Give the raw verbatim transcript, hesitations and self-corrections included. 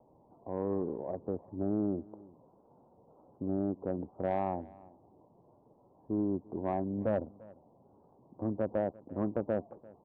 or what a snake, snake and frog, sweet wonder. Don't attack, don't attack.